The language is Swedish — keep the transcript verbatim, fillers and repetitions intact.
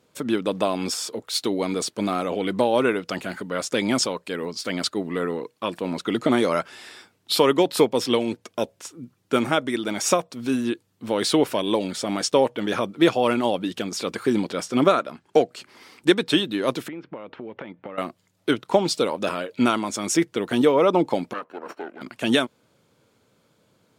förbjuda dans och ståendes på nära håll i barer, utan kanske börja stänga saker och stänga skolor och allt vad man skulle kunna göra. Så har det gått så pass långt att den här bilden är satt. Vi var i så fall långsamma i starten. Vi, hade, vi har en avvikande strategi mot resten av världen. Och det betyder ju att det finns bara två tänkbara utkomster av det här när man sen sitter och kan göra de komparativa studierna. Kan jämföra